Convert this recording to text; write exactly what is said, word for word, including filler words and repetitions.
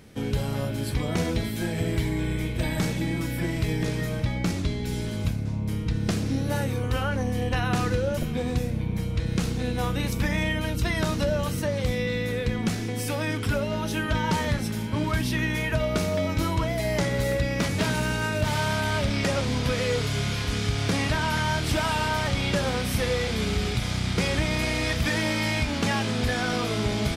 Love is one thing that you feel, like you're running out of pain, and all these feelings feel the same. So you close your eyes and wish it all away. And I lie awake and I try to say anything I know.